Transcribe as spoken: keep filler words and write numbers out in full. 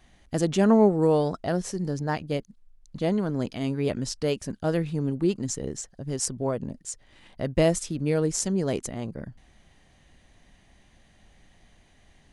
As a general rule, Edison does not get genuinely angry at mistakes and other human weaknesses of his subordinates. At best, he merely simulates anger.